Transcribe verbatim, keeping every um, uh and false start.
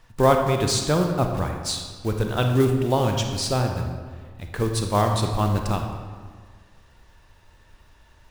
brought me to stone uprights, with an unroofed lodge beside them, and coats of arms upon the top.